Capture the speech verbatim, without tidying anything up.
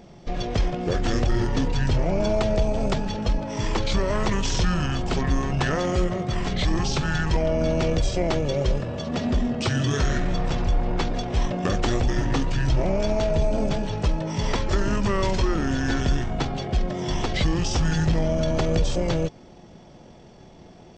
Bagarrer le piment, je ne sucre le miel, je suis l'enfant qui rêve. Bagarrer le piment, émerveillé, je suis l'enfant.